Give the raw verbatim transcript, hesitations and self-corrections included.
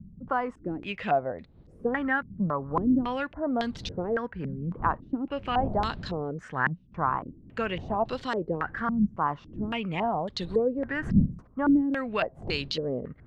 Shopify's got you covered. Sign up for a one dollar per month trial period at shopify.com slash try. Go to shopify.com slash try now to grow your business, no matter what stage you're in.